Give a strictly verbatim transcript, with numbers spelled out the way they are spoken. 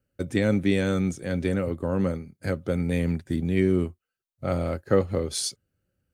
Dan Viens and Dana O'Gorman have been named the new uh, co-hosts